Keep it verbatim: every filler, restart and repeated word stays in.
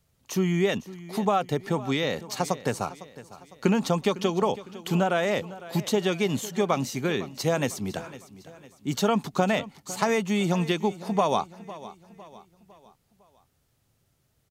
주유엔 쿠바 대표부의 차석대사. 그는 전격적으로 두 나라의 구체적인 수교 방식을 제안했습니다. 이처럼 북한의 사회주의 형제국 쿠바와